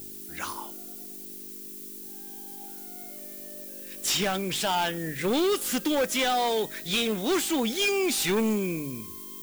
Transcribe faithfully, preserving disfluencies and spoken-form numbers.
扰。江山如此多娇，引无数英雄